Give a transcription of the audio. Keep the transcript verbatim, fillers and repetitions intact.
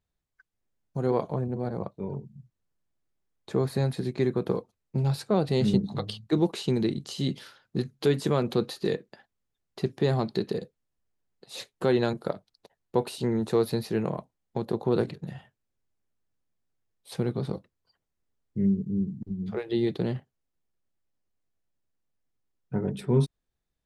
俺は、俺の場合は。そう。挑戦を続けること。那須川天心とかキッうん。クボクシングで一、ずっと一番取ってて、てっぺん張ってて、しっかりなんか、ボクシングに挑戦するのは男だけどね。それこそ、うんうんうん。それで言うとね。なんか挑